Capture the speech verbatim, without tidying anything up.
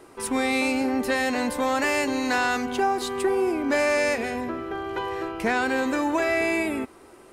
Between ten and twenty and I'm just dreaming, counting the ways.